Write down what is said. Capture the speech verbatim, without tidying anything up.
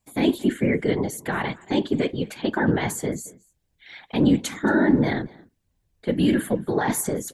Thank you for your goodness, God. I thank you that you take our messes and you turn them to beautiful blesses,